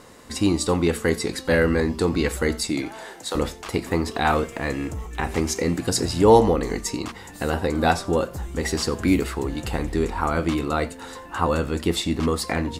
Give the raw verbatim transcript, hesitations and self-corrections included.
Teens, don't be afraid to experiment, don't be afraid to sort of take things out and add things in, because it's your morning routine, and I think that's what makes it so beautiful. You can do it however you like, however gives you the most energy.